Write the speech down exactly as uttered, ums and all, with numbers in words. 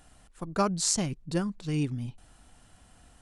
For God's sake, don't leave me.